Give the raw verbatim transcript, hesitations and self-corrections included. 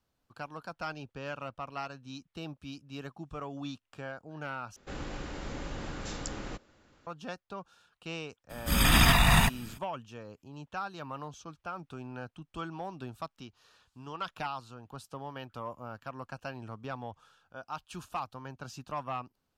Carlo Catani per parlare di tempi di recupero week, una progetto che eh, si svolge in Italia ma non soltanto, in tutto il mondo. Infatti non a caso in questo momento eh, Carlo Catani lo abbiamo eh, acciuffato mentre si trova